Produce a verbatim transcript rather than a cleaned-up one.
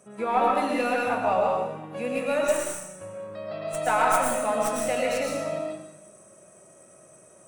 You all will learn about universe, stars and constellation,